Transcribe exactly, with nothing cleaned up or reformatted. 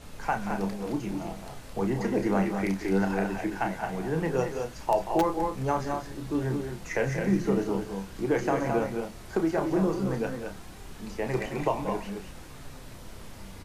看那个湖景呢，我觉得这个地方也可以值得孩子去看一看。我觉得那个草坡，你要是都是全是绿色的时候，有点像那个，特别像 Windows 那个以前那个屏保那个屏。